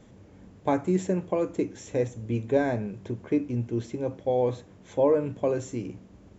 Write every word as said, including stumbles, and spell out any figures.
partisan politics has begun to creep into Singapore's foreign policy